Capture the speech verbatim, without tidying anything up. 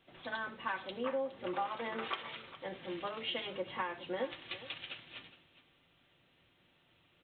some pack of needles, some bobbins, and some bow shank attachments.